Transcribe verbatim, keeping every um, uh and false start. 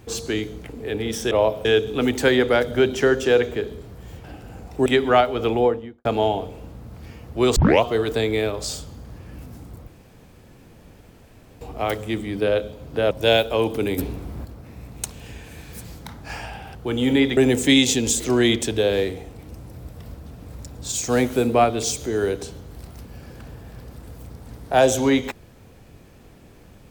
speak, and he said, let me tell you about good church etiquette. We get right with the Lord, you come on. We'll swap everything else. I give you that that that opening. When you need to, in Ephesians three today, strengthened by the Spirit, as we